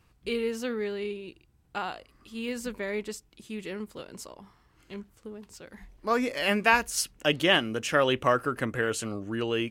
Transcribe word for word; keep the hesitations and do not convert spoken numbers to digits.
it is a really, uh, he is a very just huge influencer. Influencer. Well, yeah, and that's, again, the Charlie Parker comparison really